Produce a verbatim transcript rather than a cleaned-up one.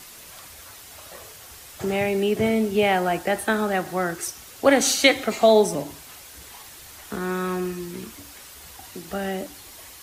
Marry me then? Yeah, like, that's not how that works. What a shit proposal. Um, but